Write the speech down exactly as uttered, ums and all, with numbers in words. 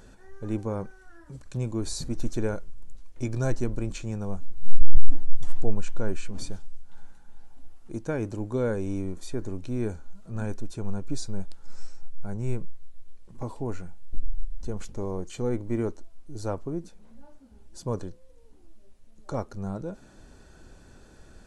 либо книгу святителя Игнатия Бринчанинова «В помощь кающимся». И та, и другая, и все другие на эту тему написаны, они похожи тем, что человек берет заповедь, смотрит, как надо,